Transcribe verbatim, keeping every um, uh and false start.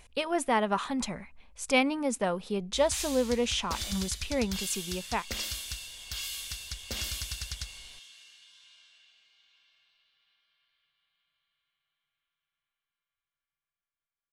It was that of a hunter, standing as though he had just delivered a shot and was peering to see the effect.